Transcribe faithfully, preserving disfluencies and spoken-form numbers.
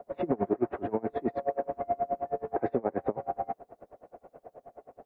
시도 모드를 조정할 수 있습니다. 다시 말해서